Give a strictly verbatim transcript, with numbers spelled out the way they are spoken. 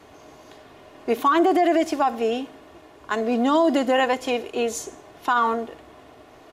We find the derivative of v, and we know the derivative is found